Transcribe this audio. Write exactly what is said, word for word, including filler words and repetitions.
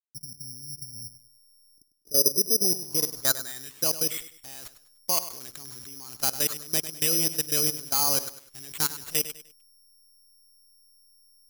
So YouTube needs to get it together, man. They're selfish as fuck when it comes to demonetization. They're making millions and millions of dollars, and they're trying to take